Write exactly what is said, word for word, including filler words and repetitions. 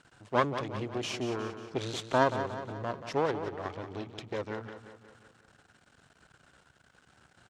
One thing he was sure, that his father and Mountjoy would not have leagued together.